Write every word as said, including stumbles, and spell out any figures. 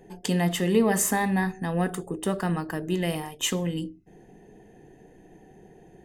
kinacholiwa sana na watu kutoka makabila ya Acholi.